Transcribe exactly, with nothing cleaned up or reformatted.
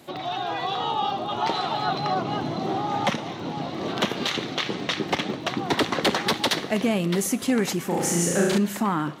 Again, the security forces opened fire.